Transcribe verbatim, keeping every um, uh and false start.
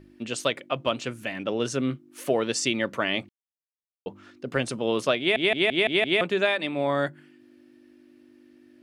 and just like a bunch of vandalism for the senior prank. The principal was like, yeah, yeah, yeah, yeah, yeah, don't do that anymore.